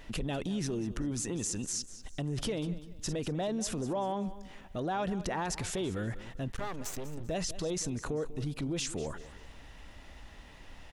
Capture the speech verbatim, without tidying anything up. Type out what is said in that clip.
could now easily prove his innocence, and the king, to make amends for the wrong, allowed him to ask a favor and promised him the best place in the court that he could wish for.